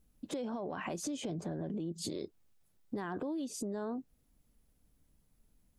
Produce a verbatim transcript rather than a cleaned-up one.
最后我还是选择了离职。那路易斯呢？